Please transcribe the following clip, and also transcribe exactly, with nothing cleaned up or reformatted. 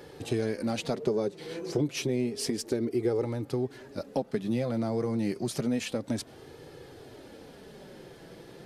Je naštartovať funkčný systém e-governmentu, opäť nie len na úrovni ústrednej štátnej